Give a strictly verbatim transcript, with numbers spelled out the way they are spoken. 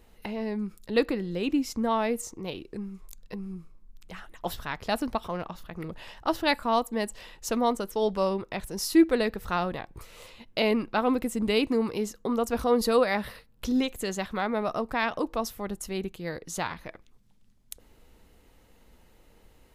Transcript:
Um, een leuke ladies night. Nee, een, een, ja, een afspraak. Laten we het maar gewoon een afspraak noemen. Afspraak gehad met Samantha Tolboom. Echt een superleuke vrouw. Nou, en waarom ik het een date noem is omdat we gewoon zo erg klikten, zeg maar. Maar we elkaar ook pas voor de tweede keer zagen.